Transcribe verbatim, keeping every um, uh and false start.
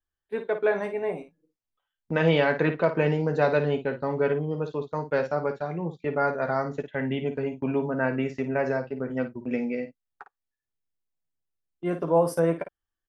Trip का plan है कि नहीं? नहीं यार, ट्रिप का प्लानिंग मैं ज्यादा नहीं करता हूँ। गर्मी में मैं सोचता हूँ पैसा बचा लूं, उसके बाद आराम से ठंडी में कहीं कुल्लू मनाली शिमला जाके बढ़िया घूम लेंगे। ये तो बहुत सही